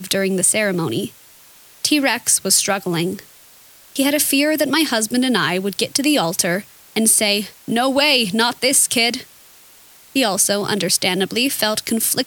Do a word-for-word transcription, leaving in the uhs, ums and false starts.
during the ceremony. T-Rex was struggling. He had a fear that my husband and I would get to the altar and say, "No way, not this kid." He also, understandably, felt conflicted